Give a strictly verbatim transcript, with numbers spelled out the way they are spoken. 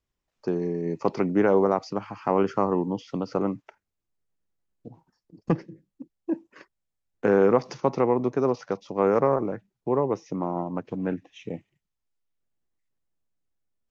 كنت فترة كبيرة أوي بلعب سباحة، حوالي شهر ونص مثلا. آه، رحت فترة برضو كده بس كانت صغيرة، لعبت كورة بس ما ما كملتش يعني.